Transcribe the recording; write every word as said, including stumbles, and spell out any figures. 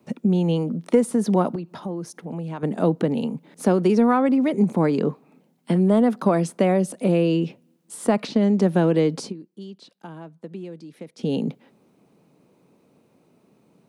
meaning this is what we post when we have an opening. So these are already written for you. And then, of course, there's a section devoted to each of the B O D fifteen.